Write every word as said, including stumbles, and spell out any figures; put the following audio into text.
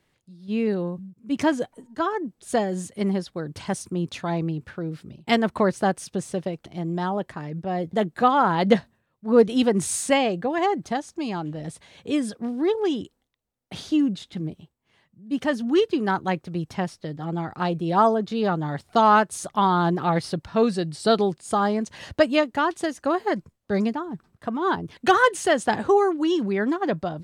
you, because God says in his word, test me, try me, prove me. And of course, that's specific in Malachi, but the God would even say, go ahead, test me on this, is really huge to me. Because we do not like to be tested on our ideology, on our thoughts, on our supposed subtle science. But yet God says, go ahead, bring it on. Come on. God says that. Who are we? We are not above.